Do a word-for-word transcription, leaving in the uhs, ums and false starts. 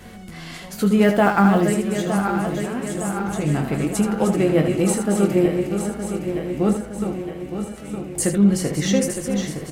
Студијата анализира случаи на фемицид од две илјади и десета до две илјади и дваесета година седумдесет и шест